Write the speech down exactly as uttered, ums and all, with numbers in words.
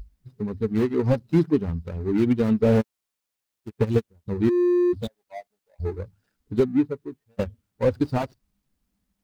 तो मतलब ये कि हर चीज को जानता है, वो ये भी जानता है कि पहले क्या होगा, बाद में क्या होगा। तो जब ये सब कुछ है और इसके साथ